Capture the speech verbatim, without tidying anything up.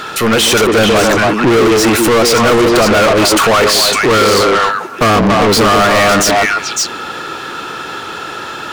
This one should have been like real easy for us. I know we've done that at least twice where um, it was in our hands.